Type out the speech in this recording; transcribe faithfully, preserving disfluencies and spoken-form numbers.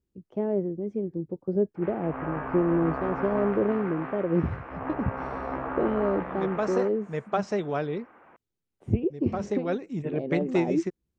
que a veces me siento un poco saturada, como que no sé hacia dónde reinventarme. Como Me tanto pasa, es, me pasa igual, ¿eh? ¿sí? Me pasa igual y de Me repente menos dices,